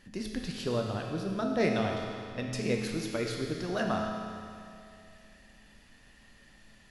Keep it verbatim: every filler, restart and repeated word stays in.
This particular night was a Monday night, and T X was faced with a dilemma.